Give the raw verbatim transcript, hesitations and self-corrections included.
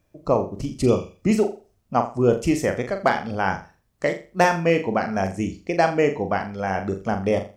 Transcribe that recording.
nhu cầu của thị trường. Ví dụ Ngọc vừa chia sẻ với các bạn là cái đam mê của bạn là gì? Cái đam mê của bạn là được làm đẹp,